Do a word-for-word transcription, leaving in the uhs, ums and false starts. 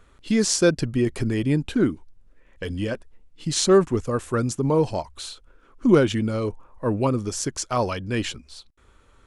He is said to be a Canadian too, and yet he served with our friends the Mohawks, who, as you know, are one of the six allied nations.